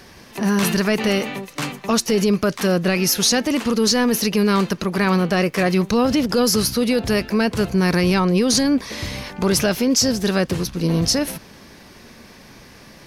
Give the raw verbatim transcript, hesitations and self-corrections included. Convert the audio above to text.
Здравейте още един път, драги слушатели. Продължаваме с регионалната програма на Дарик Радио Пловдив. Гост в студиото е кметът на район Южен, Борислав Инчев. Здравейте, господин Инчев.